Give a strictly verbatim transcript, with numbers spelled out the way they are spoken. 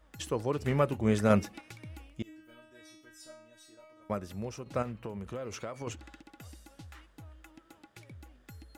Στο βόρειο τμήμα του Queensland, οι επιβαίνοντες υπέστησαν μια σειρά προγραμματισμούς όταν το μικρό αεροσκάφος